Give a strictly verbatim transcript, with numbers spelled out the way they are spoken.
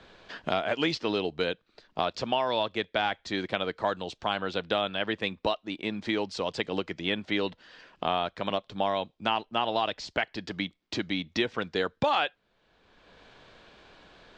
uh, at least a little bit. Uh, tomorrow I'll get back to the kind of the Cardinals primers. I've done everything but the infield, so I'll take a look at the infield uh, coming up tomorrow. Not not a lot expected to be to be different there, but